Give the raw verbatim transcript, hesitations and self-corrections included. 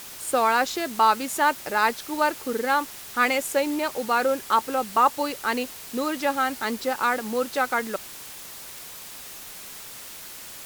सोळाशे बावीसांत राजकुंवर खुर्राम हाणें सैन्य उबारून आपलो बापूय आनी नूरजहान हांचे आड मोर्चा काडलो.